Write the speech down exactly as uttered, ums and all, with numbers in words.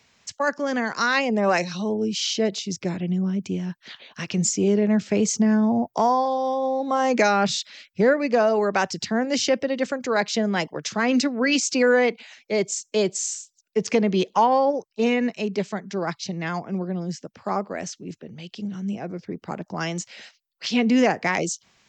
sparkle in her eye and they're like, holy shit, she's got a new idea. I can see it in her face now. Oh my gosh. Here we go. We're about to turn the ship in a different direction. Like we're trying to re-steer it. It's, it's, it's going to be all in a different direction now. And we're going to lose the progress we've been making on the other three product lines. We can't do that, guys.